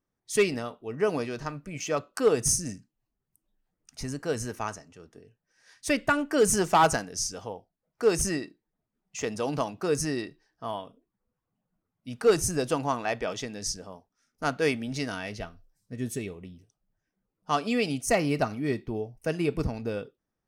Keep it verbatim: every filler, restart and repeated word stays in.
所以呢，我认为就是他们必须要各自，其实各自发展就对了。所以当各自发展的时候，各自选总统，各自哦以各自的状况来表现的时候，那对于民进党来讲，那就最有利了。好，因为你在野党越多，分裂不同的